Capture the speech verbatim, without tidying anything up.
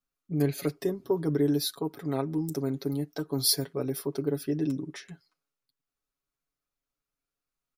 Nel frattempo Gabriele scopre un album dove Antonietta conserva le fotografie del duce.